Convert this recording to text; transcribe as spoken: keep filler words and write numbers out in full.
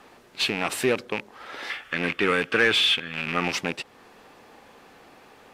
sin acierto. En el tiro de tres eh, no hemos metido